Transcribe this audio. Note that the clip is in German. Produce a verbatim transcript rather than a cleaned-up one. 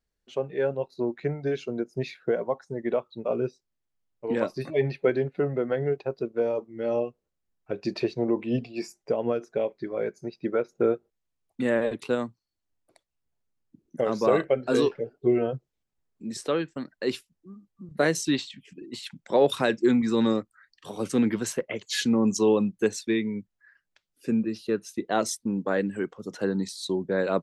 schon eher noch so kindisch und jetzt nicht für Erwachsene gedacht und alles. Aber Ja, was ich eigentlich bei den Filmen bemängelt hätte, wäre mehr halt die Technologie, die es damals gab, die war jetzt nicht die beste. ja, ja, klar. Aber die Story Aber, fand ich also, eigentlich ganz cool, ne? die Story von, ich, weißt du, ich, ich brauche halt irgendwie so eine, ich brauche halt so eine gewisse Action und so und deswegen finde ich jetzt die ersten beiden Harry Potter Teile nicht so geil. Aber